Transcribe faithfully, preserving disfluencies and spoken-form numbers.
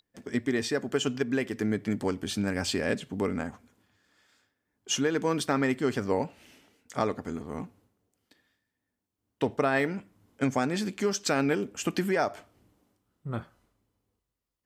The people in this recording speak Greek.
υπηρεσία που πες ότι δεν μπλέκεται με την υπόλοιπη συνεργασία, έτσι, που μπορεί να έχουν. Σου λέει λοιπόν στην Αμερική, όχι εδώ, άλλο καπέλο εδώ, το Prime εμφανίζεται και ως channel στο τι βι App. Ναι.